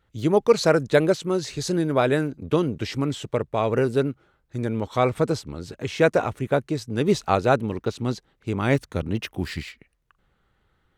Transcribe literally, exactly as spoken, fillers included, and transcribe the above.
یِمو کٔر سرد جنگس منٛز حصہٕ نِنہٕ والٮ۪ن دۄن دُشمن سپر پاورزن ہٕنٛدِ مخالفتس منٛز ایشیا تہٕ افریقہ کِس نٔوِس آزاد مُلکس منٛز حمایت کرنٕچ کوٗشش۔